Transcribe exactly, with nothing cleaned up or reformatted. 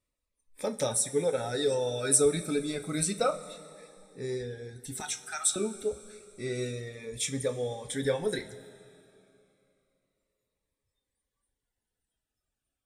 Fantastico, allora io ho esaurito le mie curiosità, e ti faccio un caro saluto e ci vediamo, ci vediamo a Madrid.